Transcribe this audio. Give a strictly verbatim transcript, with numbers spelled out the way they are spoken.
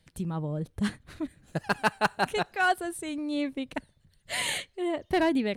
L'ultima volta. Che cosa significa? Eh, però è divertente.